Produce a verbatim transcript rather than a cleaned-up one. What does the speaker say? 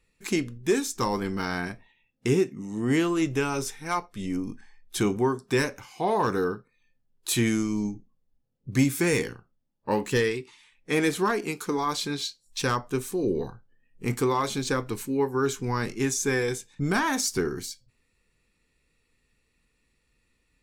Keep this thought in mind. It really does help you to work that harder to be fair. Okay. And it's right in Colossians chapter four. In Colossians chapter four, verse one, it says, Masters,